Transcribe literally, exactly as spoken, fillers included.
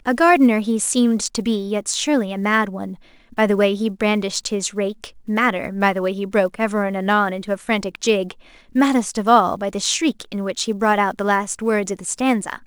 A gardener he seemed to be, yet surely a mad one, by the way he brandished his rake, madder by the way he broke ever and anon into a frantic jig, maddest of all by the shriek in which he brought out the last words of the stanza.